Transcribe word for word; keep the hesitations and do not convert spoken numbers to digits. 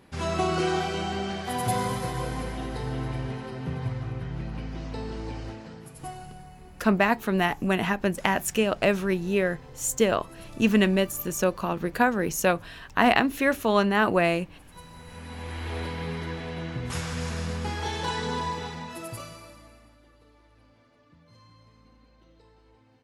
Come back from that when it happens at scale every year still, even amidst the so-called recovery. So I, I'm fearful in that way.